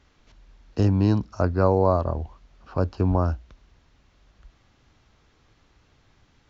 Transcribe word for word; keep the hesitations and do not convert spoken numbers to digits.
эмин агаларов фатима